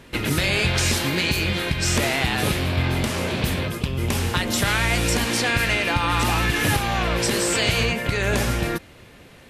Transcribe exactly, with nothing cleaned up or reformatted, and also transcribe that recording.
It makes me sad. I tried to turn it off to say good.